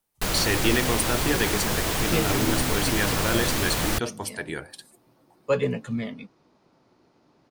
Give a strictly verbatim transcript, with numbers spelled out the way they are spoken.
Se tiene constancia de que se recogieron algunas poesías orales en escritos posteriores. But in a commanding